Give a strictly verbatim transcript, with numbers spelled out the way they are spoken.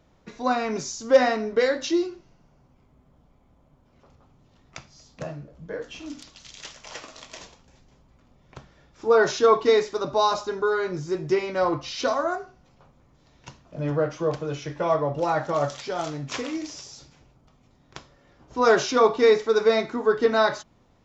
Flames, Sven Baertschi. Sven Baertschi. Flair Showcase for the Boston Bruins, Zdeno Chara. And a retro for the Chicago Blackhawks, Jonathan Chase. Flair Showcase for the Vancouver Canucks,